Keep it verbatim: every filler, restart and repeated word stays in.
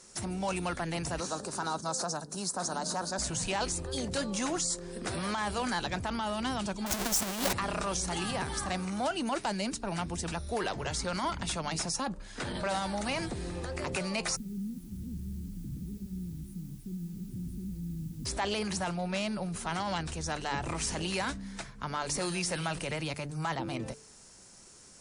Estem molt i molt pendents de tot el que fan els nostres artistes a les xarxes socials i tot just Madonna, la cantant Madonna, doncs ha començat a seguir a Rosalía. Estarem molt i molt pendents per una possible col·laboració, no? Això mai se sap. Però de moment, aquest next talents del moment, un fenomen que és el de Rosalía, amb el seu disc El Mal Querer i aquest Malamente.